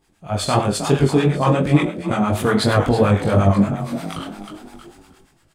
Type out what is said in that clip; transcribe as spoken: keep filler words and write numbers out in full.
uh, sound that's typically on the beat. Uh, for example, like um,